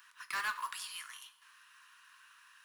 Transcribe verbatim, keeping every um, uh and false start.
I got up obediently.